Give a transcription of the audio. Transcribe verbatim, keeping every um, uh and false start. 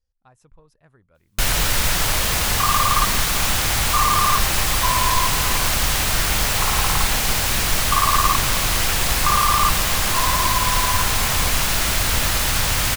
I suppose everybody...